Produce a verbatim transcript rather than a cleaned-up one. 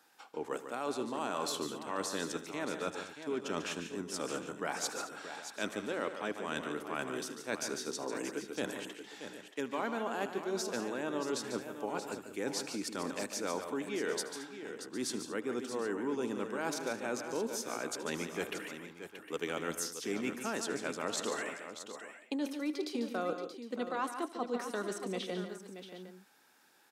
over a thousand miles from the tar sands of Canada to a junction in southern Nebraska. And from there, a pipeline to refineries in Texas has already been finished. Environmental activists and landowners have fought against Keystone X L for years. A recent regulatory ruling in Nebraska has both sides claiming victory. Living on Earth's Jamie Kaiser has our story. In a three to two vote, the Nebraska Public Service Commission